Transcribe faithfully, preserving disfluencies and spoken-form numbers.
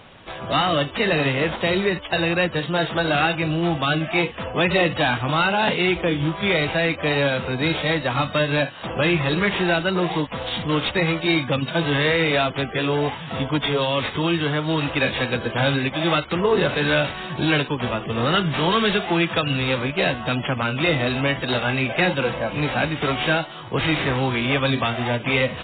वाह, अच्छे लग रहे हैं, हेयर स्टाइल भी अच्छा लग रहा है, चश्मा चश्मा लगा के मुंह बांध के, वैसे अच्छा। हमारा एक यूपी ऐसा एक प्रदेश है जहाँ पर भाई हेलमेट से ज्यादा लोग सो, सोचते हैं कि गमछा जो है या फिर कह लो कि कुछ और स्टोल जो है वो उनकी रक्षा करते हैं। चाहे लड़कियों की बात कर लो या फिर लड़कों की बात कर लो, मतलब दोनों में से कोई कम नहीं है भाई। क्या गमछा बांध लिया, हेलमेट लगाने की क्या जरूरत है, अपनी सारी सुरक्षा उसी से हो गई, ये वाली बात हो जाती है।